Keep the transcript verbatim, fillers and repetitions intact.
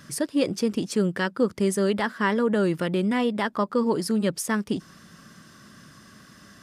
xuất hiện trên thị trường cá cược thế giới đã khá lâu đời và đến nay đã có cơ hội du nhập sang thị trường.